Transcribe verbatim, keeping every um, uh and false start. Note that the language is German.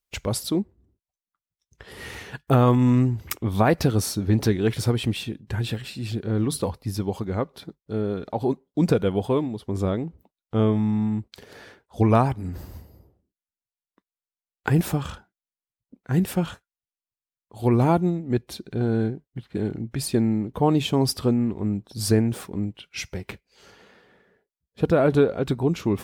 Spaß zu. Ähm, weiteres Wintergericht, das habe ich mich, da hatte ich ja richtig äh, Lust auch diese Woche gehabt, äh, auch un- unter der Woche, muss man sagen. Ähm, Rouladen. Einfach, einfach Rouladen mit, äh, mit äh, ein bisschen Cornichons drin und Senf und Speck. Ich hatte alte, alte Grundschul,